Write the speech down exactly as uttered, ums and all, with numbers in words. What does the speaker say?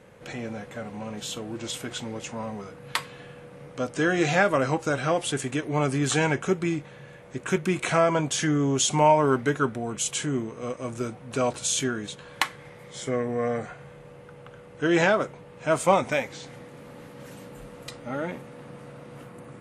paying that kind of money, so we're just fixing what's wrong with it. But there you have it. I hope that helps. If you get one of these in, it could be it could be common to smaller or bigger boards too, uh, of the Delta series. So uh, there you have it. Have fun. Thanks. All right.